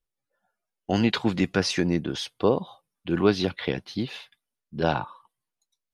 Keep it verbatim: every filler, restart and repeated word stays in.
On y trouve des passionnés de sport, de loisirs créatifs, d'art.